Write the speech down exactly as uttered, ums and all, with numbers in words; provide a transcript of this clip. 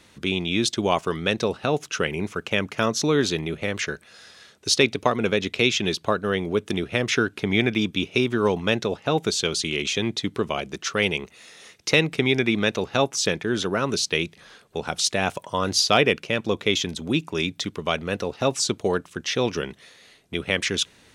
being used to offer mental health training for camp counselors in New Hampshire. The State Department of Education is partnering with the New Hampshire Community Behavioral Mental Health Association to provide the training. Ten community mental health centers around the state will have staff on site at camp locations weekly to provide mental health support for children. New Hampshire's